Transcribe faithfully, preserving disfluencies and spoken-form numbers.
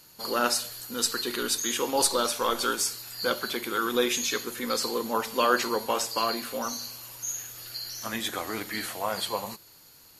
Glass, in this particular species, well, most glass frogs, there's that particular relationship with females, a little more larger, robust body form. And these have got really beautiful eyes as well.